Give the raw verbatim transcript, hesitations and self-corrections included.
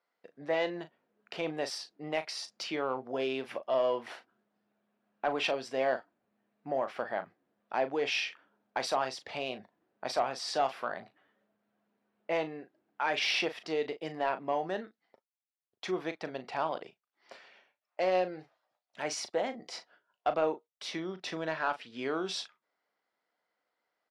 then came this next tier wave of, I wish I was there more for him. I wish I saw his pain. I saw his suffering. And I shifted in that moment to a victim mentality. And I spent about two, two and a half years